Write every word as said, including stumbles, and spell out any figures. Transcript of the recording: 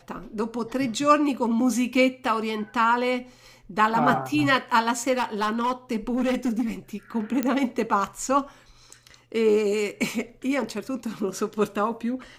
Dopo tre giorni con musichetta orientale, dalla ah. mattina alla sera, la notte pure, tu diventi completamente pazzo. E io a un certo punto non lo sopportavo più,